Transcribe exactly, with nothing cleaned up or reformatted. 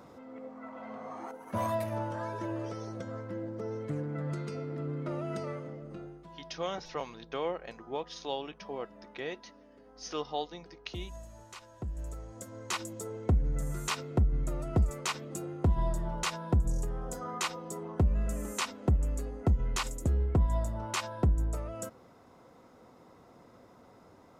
He turned from the door and walked slowly toward the gate, still holding the key.